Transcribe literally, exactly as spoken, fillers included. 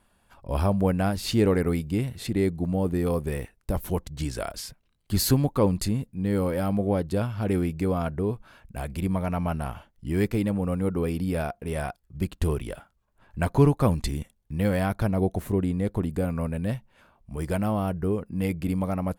o hamwe na ciĩrorero ingĩ cirĩ ngumo thĩ yothe ta Fort Jesus. Kisumu County nĩyo ya mũgwanja harĩ ũingĩ wa andũ na ngiri magana mana, yũĩkaine mũno nĩ ũndũ wa iria rĩa Victoria. Nakuru County nĩyo ya kana gũkũ bũrũri-inĩ kũringana na ũnene, mũigana wa andũ nĩ ngiri magana